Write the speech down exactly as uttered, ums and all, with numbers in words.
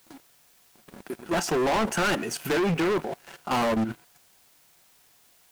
it lasts a long time. It's very durable. Um,